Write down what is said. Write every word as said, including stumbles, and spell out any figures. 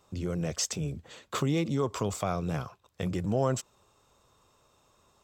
your next team. Create your profile now and get more information.